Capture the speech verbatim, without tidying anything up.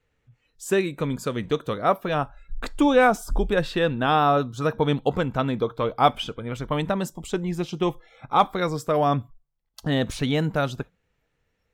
serii komiksowej doktor Aphra, która skupia się na, że tak powiem, opętanej doktor Aphrze, ponieważ jak pamiętamy z poprzednich zeszytów, Aphra została e, przejęta, że tak